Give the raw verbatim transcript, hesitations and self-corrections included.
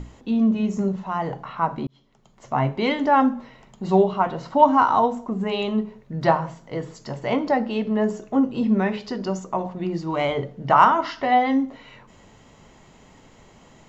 In diesem Fall habe ich zwei Bilder. So hat es vorher ausgesehen. Das ist das Endergebnis und ich möchte das auch visuell darstellen.